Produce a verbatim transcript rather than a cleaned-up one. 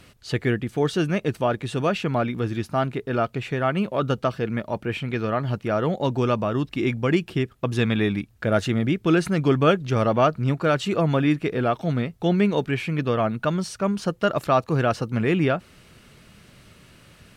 Security forces ने इतवार की सुबह शुमाली वजीरिस्तान के इलाके शेरानी और दत्ता खेल में ऑपरेशन के दौरान हथियारों और गोला बारूद की एक बड़ी खेप कब्जे में ले ली। कराची में भी पुलिस ने गुलबर्ग, जौहराबाद, न्यू कराची और मलीर के इलाकों में कोम्बिंग ऑपरेशन के दौरान कम से कम सत्तर अफराद को हिरासत में ले लिया।